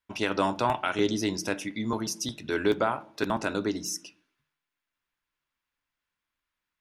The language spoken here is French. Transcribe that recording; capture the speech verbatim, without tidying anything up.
Pierre Dantan a réalisé une statue humoristique de Lebas tenant un obélisque.